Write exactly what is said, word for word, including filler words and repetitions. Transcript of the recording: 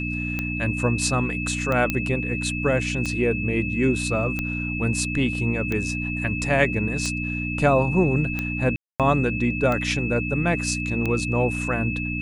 and from some extravagant expressions he had made use of when speaking of his antagonist, Calhoun had drawn the deduction that the Mexican was no friend